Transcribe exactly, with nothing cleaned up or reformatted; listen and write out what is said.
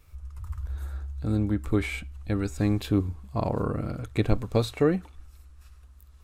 And then we push everything to our uh, GitHub repository.